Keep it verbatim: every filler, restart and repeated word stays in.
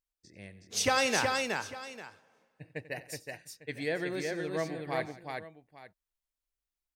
and China. China. China. that's, that's, if you ever if listen you ever to the Rumble, Rumble Pod, Rumble Pod